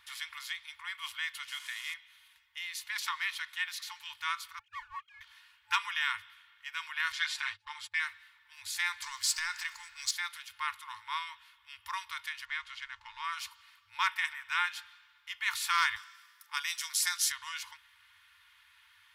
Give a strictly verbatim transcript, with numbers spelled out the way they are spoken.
incluindo os leitos de U T I, e especialmente aqueles que são voltados para a saúde da mulher e da mulher gestante. Vamos ter um centro obstétrico, um centro de parto normal, um pronto atendimento ginecológico, maternidade e berçário, além de um centro cirúrgico.